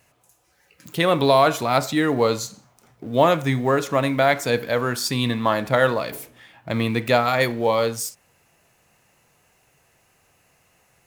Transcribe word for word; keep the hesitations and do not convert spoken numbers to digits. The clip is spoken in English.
Kalen Ballage last year was one of the worst running backs I've ever seen in my entire life. I mean, the guy was